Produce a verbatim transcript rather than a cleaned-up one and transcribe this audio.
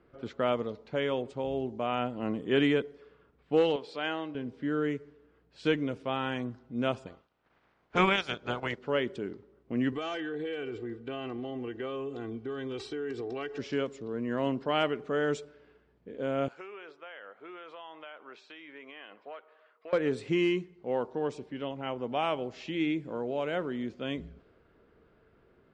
Describe it a tale told by an idiot, full of sound and fury, signifying nothing. Who is it that we pray to? When you bow your head, as we've done a moment ago, and during this series of lectureships or in your own private prayers, uh, who is there? Who is on that receiving end? What What is he, or of course, if you don't have the Bible, she, or whatever you think,